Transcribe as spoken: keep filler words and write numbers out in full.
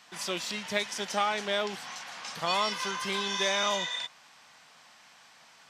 So she takes a timeout, calms her team down.